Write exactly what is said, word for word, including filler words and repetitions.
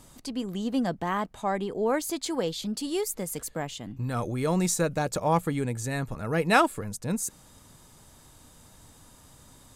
to be leaving a bad party or situation to use this expression. No, we only said that to offer you an example. Now, right now, for instance,